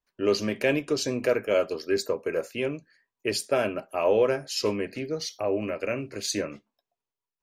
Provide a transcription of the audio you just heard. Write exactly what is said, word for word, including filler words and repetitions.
Los mecánicos encargados de esta operación están ahora sometidos a una gran presión.